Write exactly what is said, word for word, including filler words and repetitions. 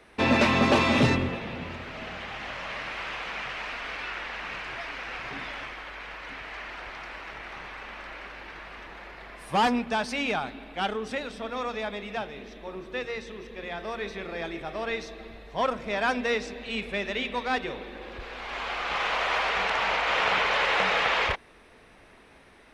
Fantasía, carrusel sonoro de amenidades. Con ustedes sus creadores y realizadores, Jorge Arandes y Federico Gallo.